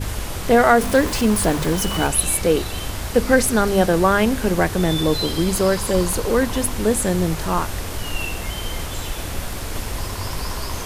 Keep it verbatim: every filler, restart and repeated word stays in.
There are thirteen centers across the state. The person on the other line could recommend local resources or just listen and talk.